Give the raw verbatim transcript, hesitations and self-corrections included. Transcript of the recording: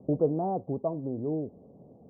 กูเป็นแม่กูต้องมีลูก